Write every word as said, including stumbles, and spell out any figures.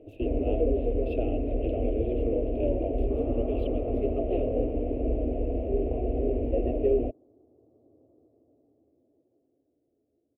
sine kjernepilarer i forhold til basis for virksomheten sin.